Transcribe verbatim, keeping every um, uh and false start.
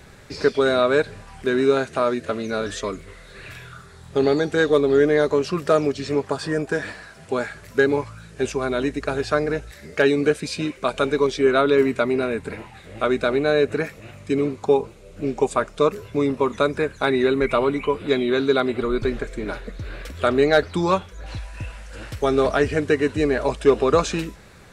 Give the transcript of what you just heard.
que pueden haber debido a esta vitamina del sol. Normalmente cuando me vienen a consulta muchísimos pacientes, pues vemos en sus analíticas de sangre que hay un déficit bastante considerable de vitamina D tres. La vitamina D tres tiene un, co, un cofactor muy importante a nivel metabólico y a nivel de la microbiota intestinal. También actúa cuando hay gente que tiene osteoporosis